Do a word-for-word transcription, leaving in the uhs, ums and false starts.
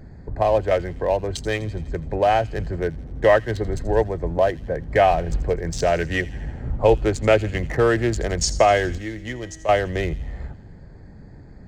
apologizing for all those things and to blast into the darkness of this world with the light that God has put inside of you. Hope this message encourages and inspires you. You inspire me.